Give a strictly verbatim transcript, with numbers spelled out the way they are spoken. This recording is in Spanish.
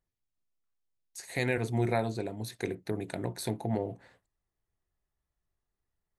géneros muy raros de la música electrónica, ¿no? Que son como,